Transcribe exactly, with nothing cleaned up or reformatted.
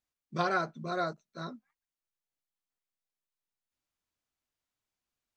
Barato, barato, tá?